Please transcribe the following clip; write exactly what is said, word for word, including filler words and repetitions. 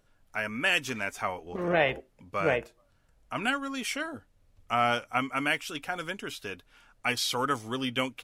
I imagine that's how it will go. Right. But right. I'm not really sure. Uh, I'm I'm actually kind of interested. I sort of really don't